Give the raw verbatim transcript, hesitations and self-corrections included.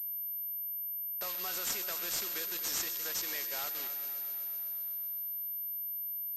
Mas assim, talvez se o Bento Dizer tivesse negado